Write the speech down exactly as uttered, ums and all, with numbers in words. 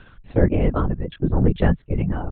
Sergei Ivanovich was only just getting up.